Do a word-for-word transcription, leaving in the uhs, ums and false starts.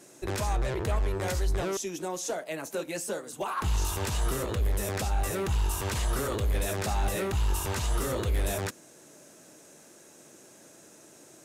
The bar, baby, don't be nervous. No shoes, no shirt, and I still get service. Wow. Girl, look at that body. Girl, look at that body. Girl, look at that.